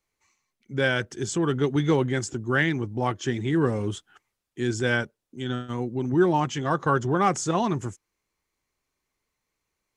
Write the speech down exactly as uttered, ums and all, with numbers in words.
that is sort of go, we go against the grain with Blockchain Heroes is that, you know, when we're launching our cards, we're not selling them for